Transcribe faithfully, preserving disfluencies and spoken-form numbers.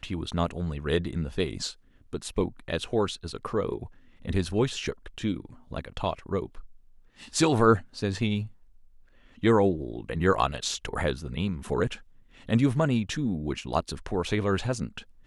he was not only red in the face, but spoke as hoarse as a crow, and his voice shook, too, like a taut rope. "Silver," says he, "you're old, and you're honest, or has the name for it, and you've money, too, which lots of poor sailors hasn't,